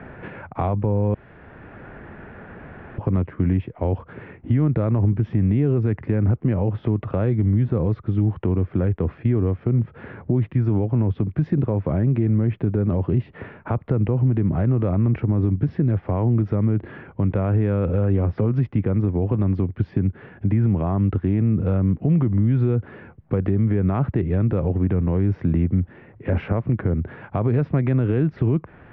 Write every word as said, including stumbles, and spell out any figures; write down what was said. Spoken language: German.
aber natürlich auch hier und da noch ein bisschen Näheres erklären. Hat mir auch so drei Gemüse ausgesucht oder vielleicht auch vier oder fünf, wo ich diese Woche noch so ein bisschen drauf eingehen möchte, denn auch ich habe dann doch mit dem einen oder anderen schon mal so ein bisschen Erfahrung gesammelt und daher äh, ja, soll sich die ganze Woche dann so ein bisschen in diesem Rahmen drehen, ähm, um Gemüse, bei dem wir nach der Ernte auch wieder neues Leben erschaffen können. Aber erstmal generell zurück